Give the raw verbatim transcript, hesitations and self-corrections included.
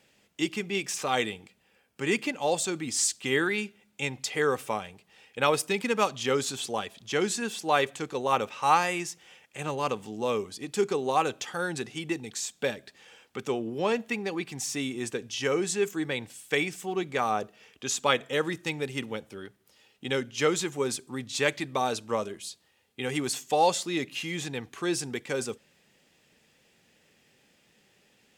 It can be exciting, but it can also be scary and terrifying. And I was thinking about Joseph's life. Joseph's life took a lot of highs and a lot of lows. It took a lot of turns that he didn't expect. But the one thing that we can see is that Joseph remained faithful to God despite everything that he had went through. You know, Joseph was rejected by his brothers. You know, he was falsely accused and imprisoned because of